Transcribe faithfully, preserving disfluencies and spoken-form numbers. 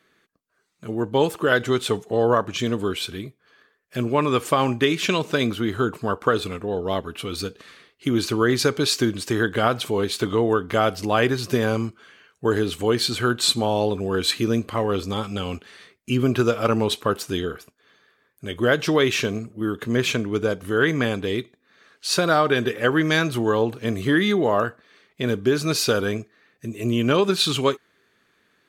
Now, we're both graduates of Oral Roberts University, and one of the foundational things we heard from our president, Oral Roberts, was that he was to raise up his students to hear God's voice, to go where God's light is dim, where his voice is heard small, and where his healing power is not known, even to the uttermost parts of the earth. And at graduation, we were commissioned with that very mandate, sent out into every man's world, and here you are in a business setting, and, and you know this is what